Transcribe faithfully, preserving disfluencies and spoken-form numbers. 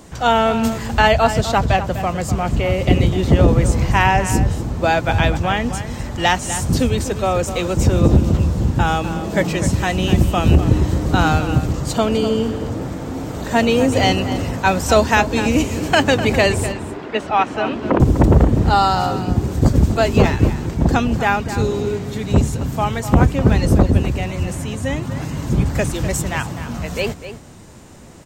Um, I also shop at the farmer's market, and it usually always has wherever I want. Last two weeks ago, I was able to um, purchase honey from um, Tony Honeys, and I was so happy because it's awesome. Um, but yeah, come down to Judy's farmer's market when it's open again in the season, because you're missing out.